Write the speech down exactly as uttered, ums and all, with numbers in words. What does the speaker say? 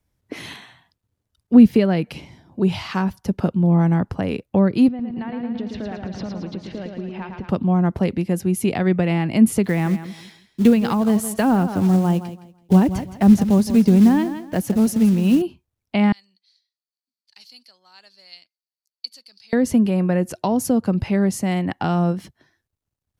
we feel like we have to put more on our plate, or even not even just for that persona. We just feel like we have to put more on our plate because we see everybody on Instagram doing all this stuff. And we're like, what? I'm supposed to be doing that? That's supposed to be me? And I think a lot of it, it's a comparison game, but it's also a comparison of